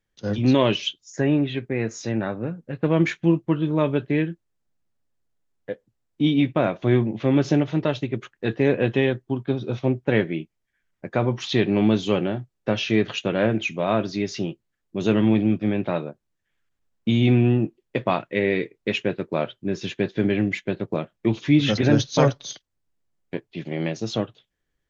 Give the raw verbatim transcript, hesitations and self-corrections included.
E certo? nós, sem G P S, sem nada, acabámos por, por ir lá bater. E, e pá, foi, foi uma cena fantástica, porque, até, até porque a Fonte Trevi acaba por ser numa zona que está cheia de restaurantes, bares e assim, uma zona muito movimentada. E, hum, epá, é, é espetacular. Nesse aspecto foi mesmo espetacular. Eu fiz Já grande tiveste parte, sorte. eu tive imensa sorte.